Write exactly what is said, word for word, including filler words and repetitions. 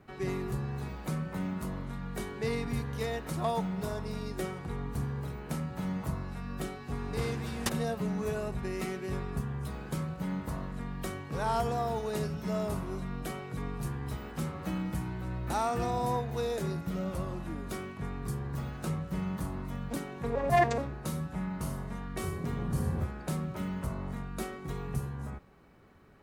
baby. Maybe you can't talk none either. Maybe you never will, baby. But I'll always love you. I'll always love you.